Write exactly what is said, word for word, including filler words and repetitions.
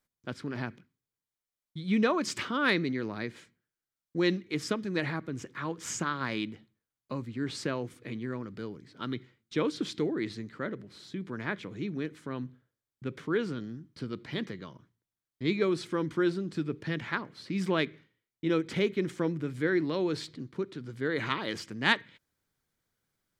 That's when it happened. You know it's time in your life when it's something that happens outside of yourself and your own abilities. I mean, Joseph's story is incredible, supernatural. He went from the prison to the Pentagon. He goes from prison to the penthouse. He's like, you know, taken from the very lowest and put to the very highest. And that